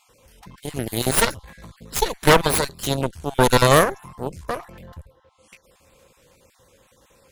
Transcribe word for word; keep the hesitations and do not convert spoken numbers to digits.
Beleza? Chegamos aqui no Porã. Opa!